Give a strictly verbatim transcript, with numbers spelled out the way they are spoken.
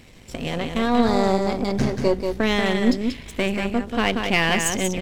Santa Allen and her good friend, they have a podcast, and